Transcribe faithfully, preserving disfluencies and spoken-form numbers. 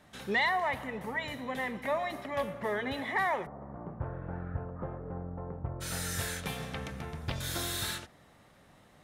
Now I can breathe when I'm going through a burning house.